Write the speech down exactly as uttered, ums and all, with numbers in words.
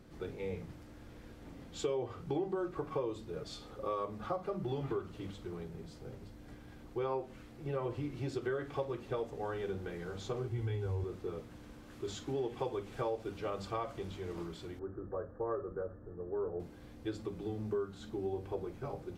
the aim. So Bloomberg proposed this. Um, how come Bloomberg keeps doing these things? Well, you know, he, he's a very public health oriented mayor. Some of you may know that the, the School of Public Health at Johns Hopkins University, which is by far the best in the world, is the Bloomberg School of Public Health at